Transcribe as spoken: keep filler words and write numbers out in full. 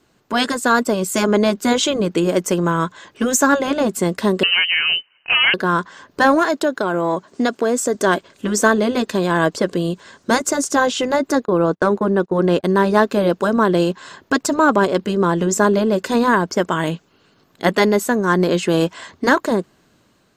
ပွဲကစားချိန်ဆယ်မိနစ်ကျန်ရှိနေတဲ့အချိန်မှာလူစားလဲလှယ်ခြင်းခံကကဘန်ဝတ်အတွက်ကတော့နှစ်ပွဲဆက်တိုက်လူစားလဲလှယ်ခံရတာဖြစ်ပြီး Manchester United ကိုတော့သုံးဂိုးနှစ်ဂိုးနဲ့အနိုင်ရခဲ့တဲ့ပွဲမှာလည်းပထမပိုင်းအပြီးမှာလူစားလဲလှယ်ခံရတာဖြစ်ပါတယ်။အသက်၂၅နှစ်အရွယ်နောက်ခံ